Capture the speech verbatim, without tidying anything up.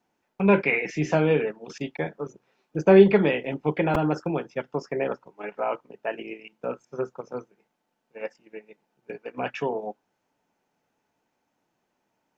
Uno que sí sabe de música. O sea, está bien que me enfoque nada más como en ciertos géneros, como el rock, metal y, y todas esas cosas de, de así de, de, de macho